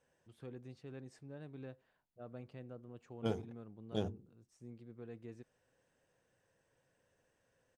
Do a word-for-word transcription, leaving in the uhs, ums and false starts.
Bu söylediğin şeylerin isimlerine bile ya ben kendi adıma çoğunu Evet. bilmiyorum. Evet. Bunların sizin gibi böyle gezip